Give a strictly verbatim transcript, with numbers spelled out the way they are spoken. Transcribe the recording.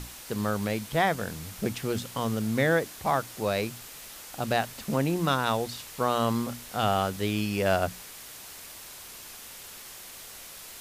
the Mermaid Tavern, which was on the Merritt Parkway, about twenty miles from uh, the uh,